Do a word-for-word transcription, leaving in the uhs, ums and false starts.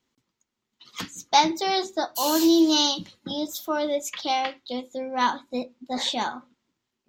Spencer is the only name used for this character throughout the, the show.